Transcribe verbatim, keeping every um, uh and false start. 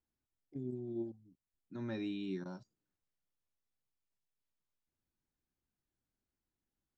Uh, no me digas.